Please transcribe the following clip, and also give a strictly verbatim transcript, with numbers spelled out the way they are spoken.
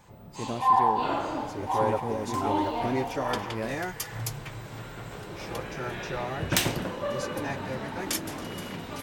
所以当时就这个 right up there, so we got plenty of charge there. Short-term charge. Disconnect everything.